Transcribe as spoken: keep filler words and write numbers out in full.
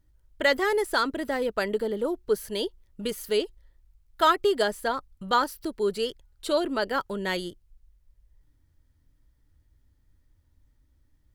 ప్రధాన సాంప్రదాయ పండుగలలో పుస్నే, బిస్వే, కాటి గాసా, బాస్తు పూజే, చోర్ మగా ఉన్నాయి.